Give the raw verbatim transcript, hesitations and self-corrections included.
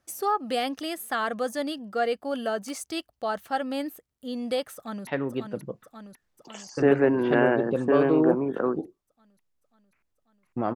विश्व ब्याङ्कले सार्वजनिक गरेको लजिस्टिक पर्फर्मेन्स इन्डेक्सअनुसार حلو جدا برضه. سبعة سبعة جميل قوي. مع